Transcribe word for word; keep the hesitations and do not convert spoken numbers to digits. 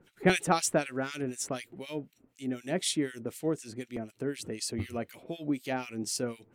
kind of toss that around, and it's like, well, you know, next year the fourth is going to be on a Thursday, so you're like a whole week out, and so